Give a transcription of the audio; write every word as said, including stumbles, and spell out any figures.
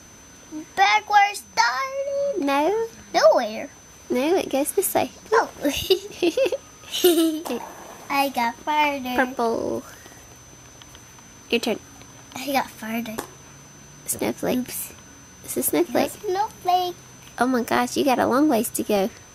Back where it started? No. Nowhere. No, it goes this way. Oh. I got farther. Purple. Your turn. I got farther. Snowflake. Oops. It's a snowflake. Snowflake. Oh my gosh, you got a long ways to go.